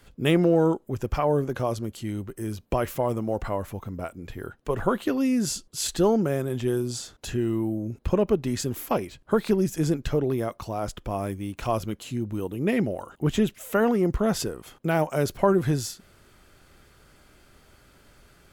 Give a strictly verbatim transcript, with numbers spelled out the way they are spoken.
Namor, with the power of the Cosmic Cube, is by far the more powerful combatant here. But Hercules still manages to put up a decent fight. Hercules isn't totally outclassed by the Cosmic Cube wielding Namor, which is fairly impressive. Now, as part of his